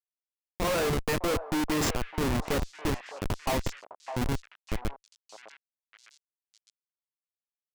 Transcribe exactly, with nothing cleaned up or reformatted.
All I remember two days ago we kept it house.